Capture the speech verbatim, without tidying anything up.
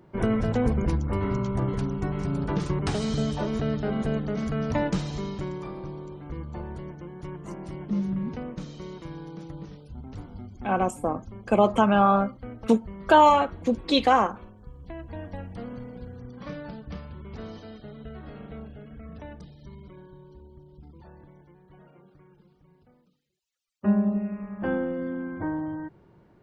음, 알았어. 그렇다면 국가, 국기가